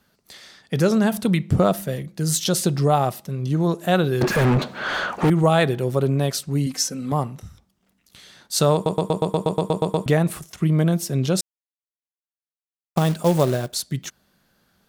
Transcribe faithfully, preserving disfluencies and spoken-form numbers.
It doesn't have to be perfect. This is just a draft, and you will edit it and rewrite it over the next weeks and months. So again, for three minutes and just find overlaps between